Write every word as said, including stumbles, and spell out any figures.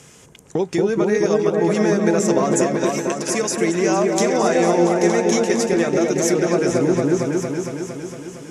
okay ਉਹਦੇ ਬਾਰੇ ਉਹੀ ਮੈਂ ਮੇਰਾ ਸਵਾਲ ਸੀ ਤੁਸੀਂ ਆਸਟ੍ਰੇਲੀਆ ਕਿਉਂ ਆਏ ਹੋ ਕਿਵੇਂ ਕੀ ਖਿੱਚ ਕੇ ਲਿਆਂਦਾ ਤੇ ਤੁਸੀਂ ਉਹਦੇ ਬਾਰੇ ਜ਼ਰੂਰ